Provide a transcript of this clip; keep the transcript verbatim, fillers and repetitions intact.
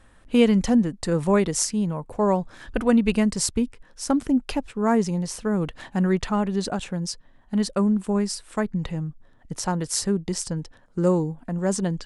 He had intended to avoid a scene or quarrel, but when he began to speak, something kept rising in his throat and retarded his utterance, and his own voice frightened him. It sounded so distant, low, and resonant.